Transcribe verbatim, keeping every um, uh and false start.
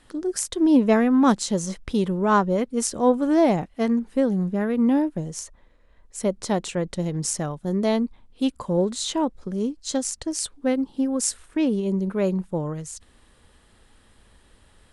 looks to me very much as if Peter Rabbit is over there and feeling very nervous," said Tetra to himself, and then he called sharply just as when he was free in the grain forest.